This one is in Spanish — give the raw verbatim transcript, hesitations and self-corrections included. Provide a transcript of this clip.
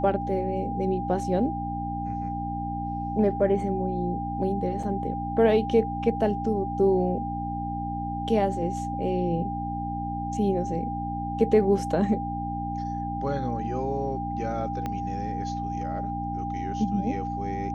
parte de, de mi pasión. Uh-huh. Me parece muy, muy interesante. Pero ¿y qué, qué tal tú? ¿Tú qué haces? Eh, sí, no sé. ¿Qué te gusta? Bueno, yo ya terminé de estudiar. Lo que yo estudié uh-huh. fue